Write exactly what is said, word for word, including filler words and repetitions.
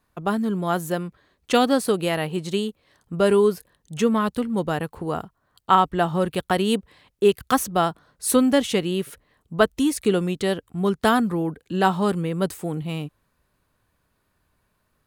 شعبان المعظم چودہ سو گیارہ ہجری بروز جمعۃ المبارک ہوا آپ لاہور کے قریب ایک قصبہ سندر شریف بتیس کلومیٹر ملتان روڈ لاہور میں مدفون ہیں ۔